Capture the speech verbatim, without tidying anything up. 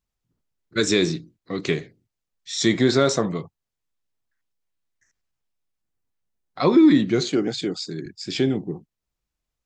Vas-y, vas-y. Ok. C'est que ça, ça me va. Ah oui, oui, bien sûr, bien sûr. C'est c'est chez nous, quoi.